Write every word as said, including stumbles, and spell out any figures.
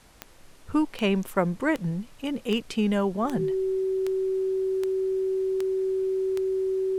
Who came from Britain in eighteen oh one?